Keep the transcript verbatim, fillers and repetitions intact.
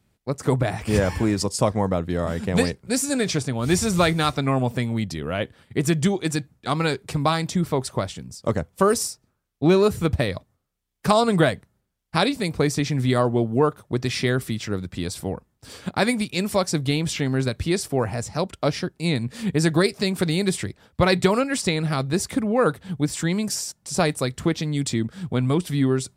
let's go back. Yeah, please. Let's talk more about V R. I can't this, wait. This is an interesting one. This is like not the normal thing we do, right? It's a dual. It's a. I'm gonna combine two folks' questions. Okay. First, Lilith the Pale, Colin and Greg. How do you think PlayStation V R will work with the share feature of the P S four? I think the influx of game streamers that P S four has helped usher in is a great thing for the industry, but I don't understand how this could work with streaming sites like Twitch and YouTube when most viewers